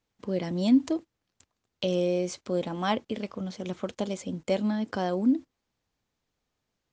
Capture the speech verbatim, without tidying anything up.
Empoderamiento es poder amar y reconocer la fortaleza interna de cada uno